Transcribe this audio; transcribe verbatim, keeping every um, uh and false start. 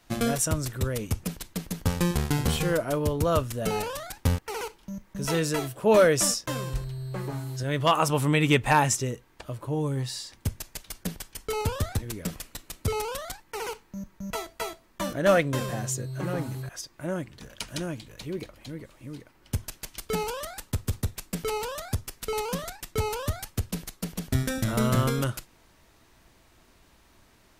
That sounds great. I'm sure I will love that. Because there's, of course, it's going to be possible for me to get past it. Of course. Here we go. I know I can get past it. I know I can get past it. I know I can do that. I know I can do that. Here we go. Here we go. Here we go. Um.